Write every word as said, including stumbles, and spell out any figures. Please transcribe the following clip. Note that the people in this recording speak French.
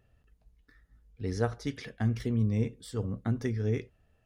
Les articles incriminés seront intégrés